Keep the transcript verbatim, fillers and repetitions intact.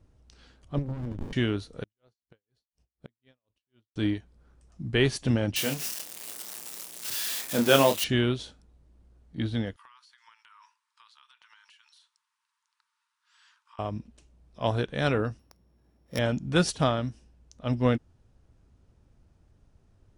I'm going to choose Adjust Base. Again, I'll choose the base dimension, and then I'll choose, using a crossing window, those other dimensions. Um, I'll hit Enter, and this time I'm going to